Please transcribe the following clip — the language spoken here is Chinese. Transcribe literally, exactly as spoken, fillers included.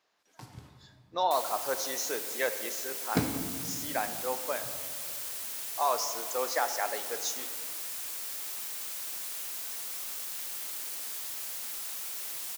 诺尔卡特七世吉尔吉斯坦西南州份奥什州下辖的一个区。